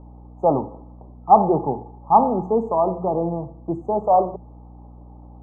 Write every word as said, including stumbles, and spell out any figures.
चलो अब देखो हम इसे सॉल्व करेंगे, किससे सॉल्व